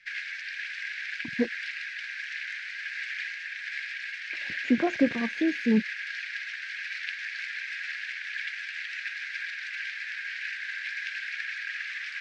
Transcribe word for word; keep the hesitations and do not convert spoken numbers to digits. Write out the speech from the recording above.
Je je pense que penser, c'est